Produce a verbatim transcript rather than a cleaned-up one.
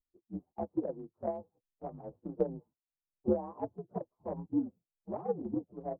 I feel a request from my students. They are architects from East. Why we need to have